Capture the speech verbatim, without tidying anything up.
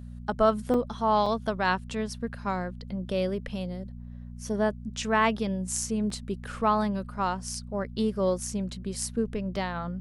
Above the hall, the rafters were carved and gaily painted, so that dragons seemed to be crawling across, or eagles seemed to be swooping down.